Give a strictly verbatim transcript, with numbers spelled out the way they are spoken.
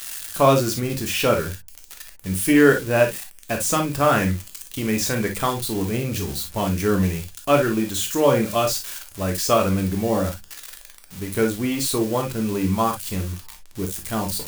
causes me to shudder, and fear that at some time he may send a council of angels upon Germany, utterly destroying us like Sodom and Gomorrah, because we so wantonly mock him with the council.